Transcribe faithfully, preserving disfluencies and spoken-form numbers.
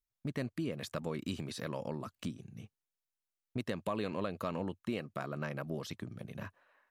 Miten pienestä voi ihmiselo olla kiinni? Miten paljon olenkaan ollut tien päällä näinä vuosikymmeninä?